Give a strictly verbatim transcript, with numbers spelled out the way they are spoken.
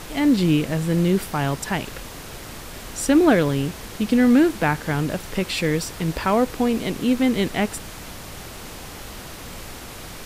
N G as the new file type. Similarly, you can remove background of pictures in PowerPoint and even in X